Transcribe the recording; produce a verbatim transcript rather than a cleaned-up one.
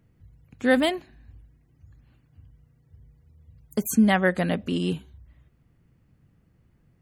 driven, it's never going to be